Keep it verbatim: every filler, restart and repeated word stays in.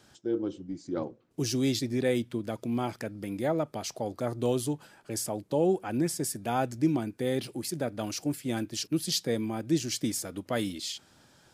sistema judicial. O juiz de direito da comarca de Benguela, Pascoal Cardoso, ressaltou a necessidade de manter os cidadãos confiantes no sistema de justiça do país.